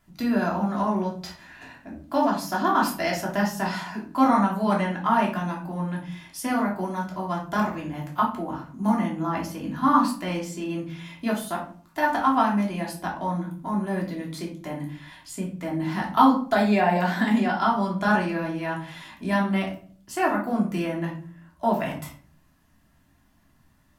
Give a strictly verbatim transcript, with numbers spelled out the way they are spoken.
työ on ollut kovassa haasteessa tässä koronavuoden aikana, kun seurakunnat ovat tarvinneet apua monenlaisiin haasteisiin, jossa täältä avainmediasta on, on löytynyt sitten, sitten auttajia ja, ja avun tarjoajia. Ja ne seurakuntien ovet